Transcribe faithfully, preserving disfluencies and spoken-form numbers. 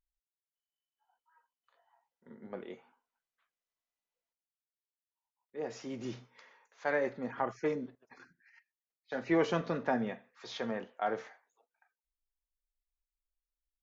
امال ايه؟ يا سيدي، فرقت من حرفين. عشان في واشنطن تانية في الشمال، عارفها.